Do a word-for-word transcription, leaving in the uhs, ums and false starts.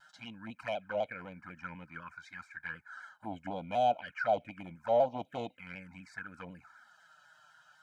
sixteen recap bracket. I ran into a gentleman at the office yesterday who was doing that. I tried to get involved with it, and he said it was only